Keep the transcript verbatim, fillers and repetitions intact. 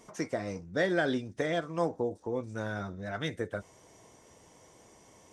È bella all'interno con, con, eh, veramente